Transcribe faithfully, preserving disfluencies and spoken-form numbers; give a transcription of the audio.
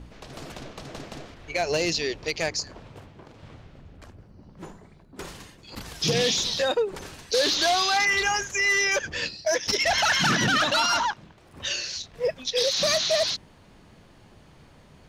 He got lasered. Pickaxe. There's no, there's no way he don't see you.